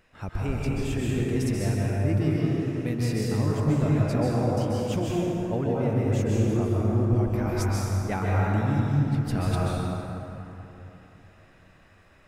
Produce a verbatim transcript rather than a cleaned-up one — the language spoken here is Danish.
har pænt til besøg af gæsteværter Mikkel, mens Magnus Miller er til over i time to og leverer det besøg fra podcasten Jeg er lige, som tager os.